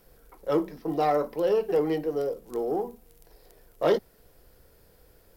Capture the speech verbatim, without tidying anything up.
out from their place down into the road. I